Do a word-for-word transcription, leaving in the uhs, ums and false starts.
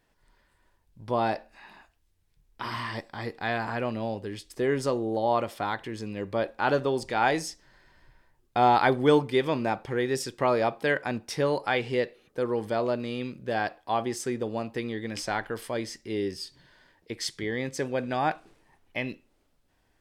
But I, I, I don't know. There's there's a lot of factors in there. But out of those guys, uh, I will give them that Paredes is probably up there until I hit the Rovella name. That obviously the one thing you're going to sacrifice is experience and whatnot. And